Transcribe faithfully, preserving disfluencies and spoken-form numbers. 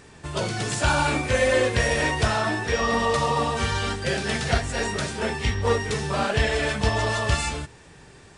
Con tu sangre de campeón, el Necaxa es nuestro equipo, triunfaremos.